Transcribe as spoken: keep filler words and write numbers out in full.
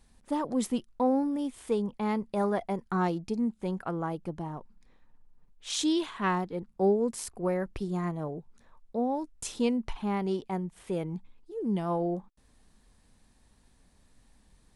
That was the only thing Aunt Ella and I didn't think alike about. She had an old square piano, all tin-panny and thin, you know.